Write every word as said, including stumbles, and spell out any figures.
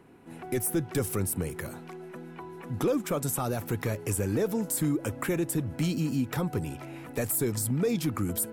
It's the difference maker. Globetrotter South Africa is a level two accredited B E E company that serves major groups